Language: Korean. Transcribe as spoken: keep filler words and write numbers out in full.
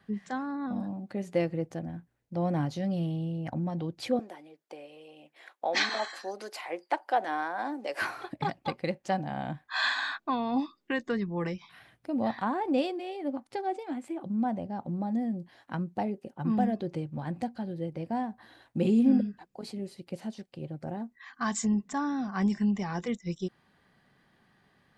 진짜? 어, 그래서 내가 그랬잖아. 너 나중에 엄마 노치원 다닐 때 엄마 구두 잘 닦아놔. 내가 애한테 그랬잖아. 어, 그랬더니 뭐래? 그 뭐, 아, 네네. 너 걱정하지 마세요. 엄마, 내가, 엄마는 안 빨게, 안 응, 빨아도 돼. 뭐, 안 닦아도 돼. 내가 매일매일 응. 바꿔 신을 수 있게 사줄게. 이러더라. 아, 진짜? 아니, 근데 아들 되게